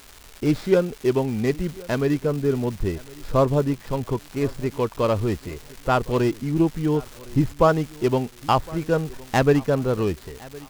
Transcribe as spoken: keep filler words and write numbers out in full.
Asian এবং native আমেরিকানদের মধ্যে সর্বাধিক সংখ্যক কেস রেকর্ড করা হয়েছে, তারপরে ইউরোপীয়, হিস্পানিক এবং আফ্রিকান আমেরিকানরা রয়েছে।